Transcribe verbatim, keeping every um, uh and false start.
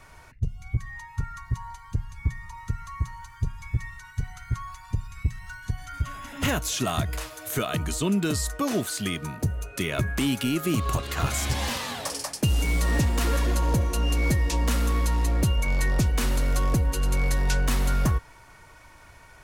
Herzschlag für ein gesundes Berufsleben. Der B G W-Podcast.